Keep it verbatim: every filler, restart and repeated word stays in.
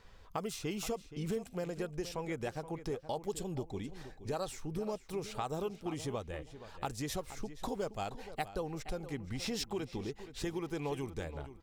আমি সেই সব ইভেন্ট ম্যানেজারদের সঙ্গে দেখা করতে অপছন্দ করি যারা শুধুমাত্র সাধারণ পরিষেবা দেয় আর যেসব সূক্ষ্ম ব্যাপার একটা অনুষ্ঠানকে বিশেষ করে তোলে সেগুলোতে নজর দেয় না।